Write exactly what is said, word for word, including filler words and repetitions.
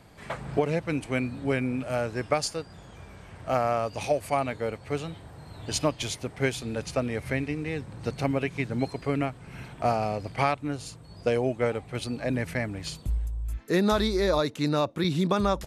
What happens when, when uh, they're busted? Uh, the whole whānau go to prison. It's not just the person that's done the offending there, the tamariki, the mokopuna, uh, the partners, they all go to prison and their families. Enari e ai ki ngā prihimana